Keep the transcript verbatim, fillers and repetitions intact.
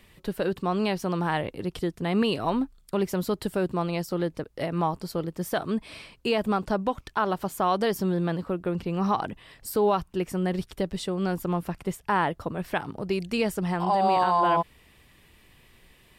tuffa utmaningar som de här rekryterna är med om, och liksom så tuffa utmaningar, så lite eh, mat och så lite sömn, är att man tar bort alla fasader som vi människor går omkring och har, så att liksom den riktiga personen som man faktiskt är kommer fram. Och det är det som händer oh. med alla